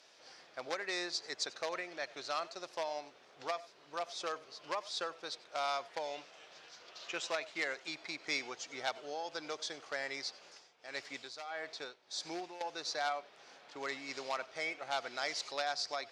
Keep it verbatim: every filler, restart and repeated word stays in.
And what it is, it's a coating that goes onto the foam, rough, rough surface, rough surface uh, foam, just like here, E P P, which you have all the nooks and crannies. And if you desire to smooth all this out to where you either want to paint or have a nice glass-like